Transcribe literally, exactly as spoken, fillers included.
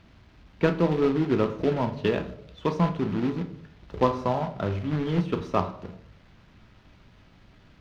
quatorze rue de la Fromentieère, soixante-douze, trois cents à Juigné-sur-Sarthe